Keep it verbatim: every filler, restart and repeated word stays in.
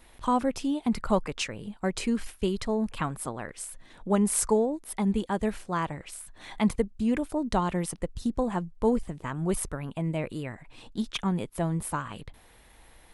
Poverty and coquetry are two fatal counselors. One scolds and the other flatters, and the beautiful daughters of the people have both of them whispering in their ear, each on its own side.